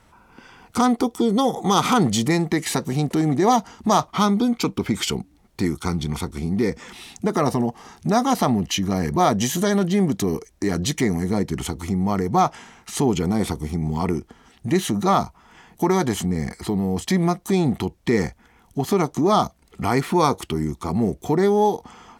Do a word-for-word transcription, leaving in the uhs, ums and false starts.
監督の、まあ、反自伝的作品という意味では、まあ、半分ちょっとフィクションっていう感じの作品で、だからその長さも違えば実在の人物や事件を描いている作品もあればそうじゃない作品もある。ですがこれはですね、そのスティーブ・マックイーンにとっておそらくはライフワークというか、もうこれを